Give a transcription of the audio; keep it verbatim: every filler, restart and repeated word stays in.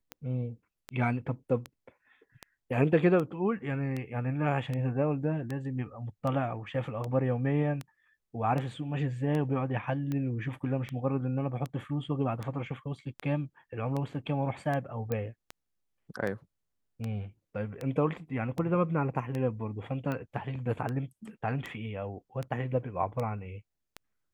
مم. يعني طب طب يعني انت كده بتقول يعني يعني اللاعب عشان يتداول ده لازم يبقى مطلع وشايف الاخبار يوميا، وعارف السوق ماشي ازاي، وبيقعد يحلل ويشوف كلها، مش مجرد ان انا بحط فلوس واجي بعد فتره اشوفها وصلت كام، العمله وصلت كام، واروح ساعب او بايع. ايوه. امم طيب انت قلت يعني كل ده مبني على تحليلات برضه، فانت التحليل ده اتعلمت اتعلمت فيه ايه، او هو التحليل ده بيبقى عباره عن ايه؟